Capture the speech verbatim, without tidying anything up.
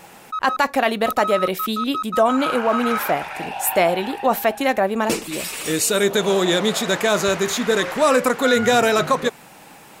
Attacca la libertà di avere figli di donne e uomini infertili, sterili o affetti da gravi malattie. E sarete voi, amici da casa, a decidere quale tra quelle in gara è la coppia